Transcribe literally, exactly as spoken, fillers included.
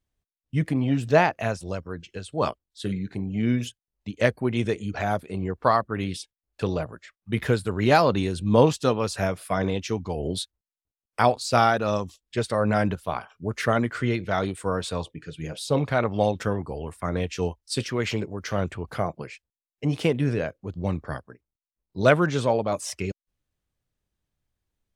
you can use that as leverage as well. So you can use the equity that you have in your properties to leverage, because the reality is most of us have financial goals outside of just our nine to five. We're trying to create value for ourselves because we have some kind of long-term goal or financial situation that we're trying to accomplish. And you can't do that with one property. Leverage is all about scale.